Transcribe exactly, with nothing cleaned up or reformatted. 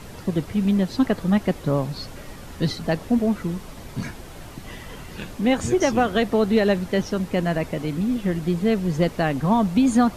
depuis mille neuf cent quatre-vingt-quatorze. Monsieur Dacron, bonjour. Merci, Merci. d'avoir répondu à l'invitation de Canal Académie. Je le disais, vous êtes un grand byzantin.